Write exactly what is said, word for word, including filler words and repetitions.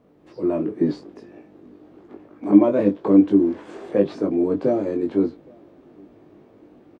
Orlando East. My mother had gone to fetch some water and it was